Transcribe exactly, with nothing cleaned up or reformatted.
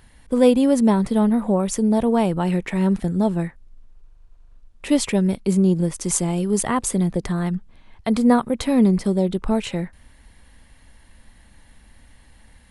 The lady was mounted on her horse and led away by her triumphant lover. Tristram, it is needless to say, was absent at the time, and did not return until their departure.